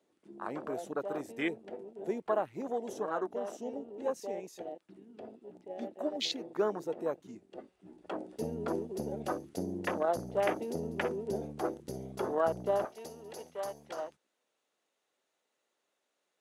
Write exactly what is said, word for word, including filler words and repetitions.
A impressora três D veio para revolucionar o consumo e a ciência. E como chegamos até aqui?